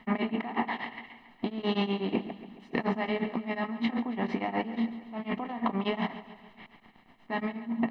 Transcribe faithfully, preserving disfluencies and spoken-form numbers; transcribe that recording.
América. Y o sea, me da mucha curiosidad ir también por la comida. También